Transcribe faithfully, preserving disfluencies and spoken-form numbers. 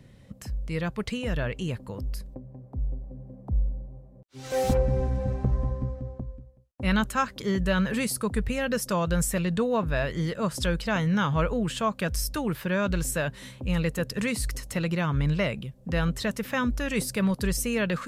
Det rapporterar Ekot. En attack i den ryskockuperade staden Selidove i östra Ukraina har orsakat stor förödelse enligt ett ryskt telegraminlägg. Den trettiofemte ryska motoriserade